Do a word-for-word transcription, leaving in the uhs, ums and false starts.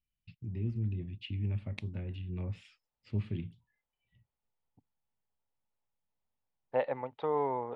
Deus me livre, tive na faculdade, nossa, sofri. É, é muito.